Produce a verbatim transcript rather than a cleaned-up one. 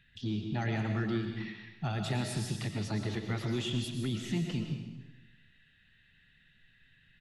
Narayana Murthy, uh, Genesis of Techno-Scientific Revolutions, Rethinking